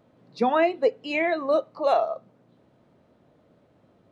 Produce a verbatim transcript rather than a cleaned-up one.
Join the Ear Look Club.